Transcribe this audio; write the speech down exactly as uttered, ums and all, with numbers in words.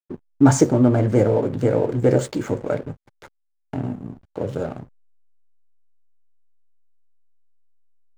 Ma secondo me il vero il vero il vero schifo è quello. Mhmm, cosa